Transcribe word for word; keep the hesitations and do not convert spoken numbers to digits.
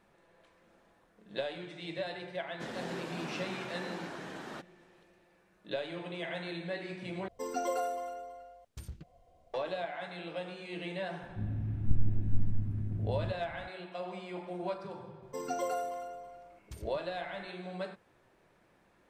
لا يجدي ذلك عن أهله شيئا، لا يغني عن الملك ملكه ولا عن الغني غناه ولا عن القوي قوته ولا عن الممد